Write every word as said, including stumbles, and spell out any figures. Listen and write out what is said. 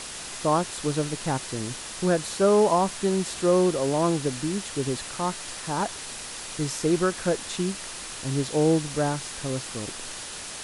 thoughts was of the captain, who had so often strode along the beach with his cocked hat, his saber-cut cheek, and his old brass telescope.